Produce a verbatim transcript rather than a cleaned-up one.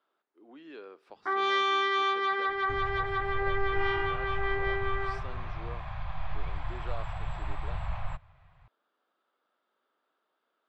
Oui, euh, forcément, j'ai j'ai fait le calcul. Je pense que sur la feuille de match, il y aura plus cinq joueurs qui auront déjà affronté les Blacks.